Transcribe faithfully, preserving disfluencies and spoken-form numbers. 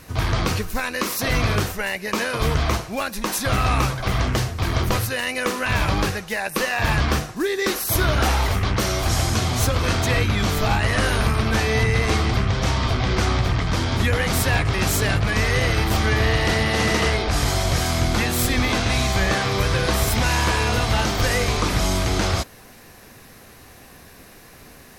Can find a singer, Frank and who want to talk, wants to hang around with the guys that really suck. So the day you fire me, you're exactly set me free. You see me leaving with a smile on my face.